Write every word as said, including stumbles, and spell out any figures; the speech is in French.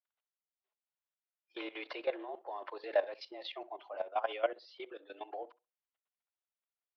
Il lutte également pour imposer la vaccination contre la variole, cible de nombreux.